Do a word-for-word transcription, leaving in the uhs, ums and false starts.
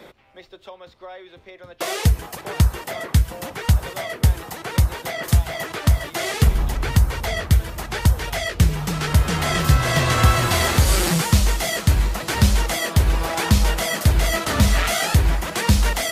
Mister Thomas Gray, who's appeared on the